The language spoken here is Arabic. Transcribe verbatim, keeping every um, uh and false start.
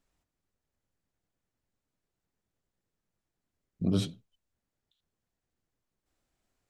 بز...